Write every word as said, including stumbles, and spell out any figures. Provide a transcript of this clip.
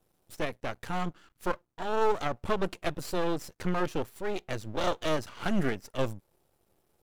substack dot com for all our public episodes, commercial free, as well as hundreds of